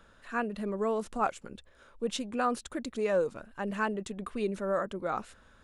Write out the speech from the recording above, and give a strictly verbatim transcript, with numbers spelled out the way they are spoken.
handed him a roll of parchment, which he glanced critically over and handed to the Queen for her autograph.